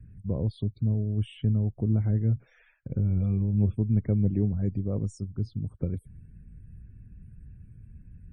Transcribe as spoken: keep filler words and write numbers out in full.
بقى صوتنا ووشنا وكل حاجة. آه، والمفروض نكمل يوم عادي بقى بس في جسم مختلف.